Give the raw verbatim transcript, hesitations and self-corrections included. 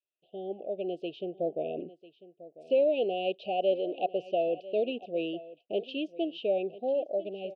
Home Organization Program. Sarah and I chatted in episode thirty-three, and she's been sharing her organized